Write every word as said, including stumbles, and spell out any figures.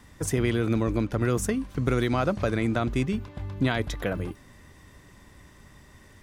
சேவையிலிருந்து முழங்கும் தமிழோசை பிப்ரவரி மாதம் பதினைந்தாம் தேதி ஞாயிற்றுக்கிழமை.